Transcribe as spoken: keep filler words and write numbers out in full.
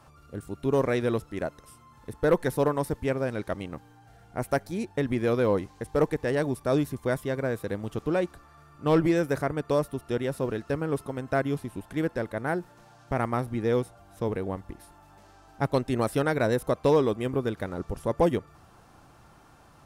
el futuro rey de los piratas. Espero que Zoro no se pierda en el camino. Hasta aquí el video de hoy, espero que te haya gustado y si fue así agradeceré mucho tu like. No olvides dejarme todas tus teorías sobre el tema en los comentarios y suscríbete al canal para más videos sobre One Piece. A continuación agradezco a todos los miembros del canal por su apoyo.